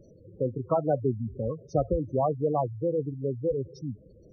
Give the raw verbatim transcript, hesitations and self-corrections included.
pentru carnea de vită și atenție, azi de la zero virgulă zero cinci